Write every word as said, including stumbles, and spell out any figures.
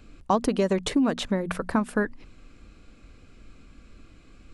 Altogether too much married for comfort,